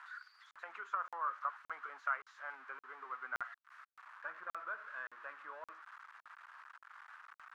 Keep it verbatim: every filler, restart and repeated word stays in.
Thank you, sir, for coming to Insights and delivering the webinar. Thank you, Albert, and thank you all